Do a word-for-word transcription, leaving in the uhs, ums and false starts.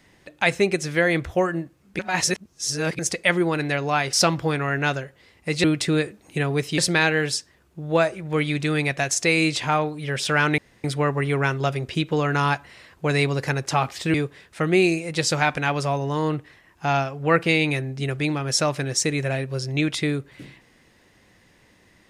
I think it's very important because it's to everyone in their life, some point or another. It's just to it, you know, with you. It just matters what were you doing at that stage, how your surroundings were, were you around loving people or not? Were they able to kind of talk through you? For me, it just so happened I was all alone, uh, working and, you know, being by myself in a city that I was new to.